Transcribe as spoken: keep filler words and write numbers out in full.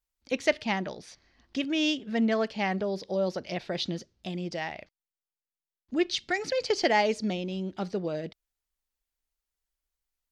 except candles. Give me vanilla candles, oils, and air fresheners any day. Which brings me to today's meaning of the word